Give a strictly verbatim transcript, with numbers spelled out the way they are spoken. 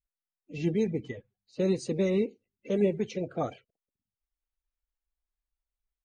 ji bîr bike serê sibehê em ê biçin kar.